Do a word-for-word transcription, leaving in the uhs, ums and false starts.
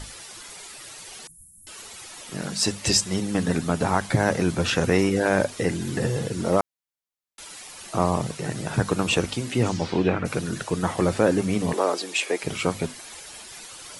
يعني ست سنين من المدعكة البشرية اللي اللي اه يعني احنا كنا مشاركين فيها، المفروض احنا كان كنا حلفاء لمين، والله العظيم مش فاكر، مش واخد.